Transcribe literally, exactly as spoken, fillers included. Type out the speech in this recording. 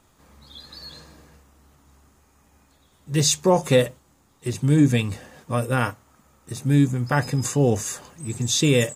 this sprocket is moving like that. It's moving back and forth. You can see it